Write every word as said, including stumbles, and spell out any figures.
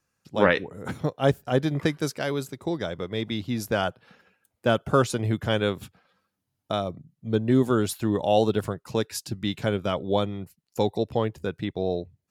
Like, right. I I didn't think this guy was the cool guy, but maybe he's that that person who kind of uh, maneuvers through all the different cliques to be kind of that one focal point that people